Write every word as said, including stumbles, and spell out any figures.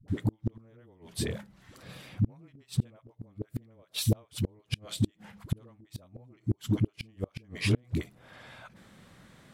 kultúrnej revolúcie. Mohli by ste napokon definovať stav spoločnosti, v ktorom by sa mohli uskutočniť vaše myšlienky?